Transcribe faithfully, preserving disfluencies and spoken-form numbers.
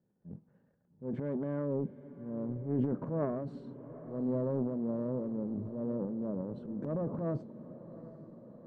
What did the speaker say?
Which right now, um, here's your cross. One yellow, one yellow, and then yellow and yellow. So we got our cross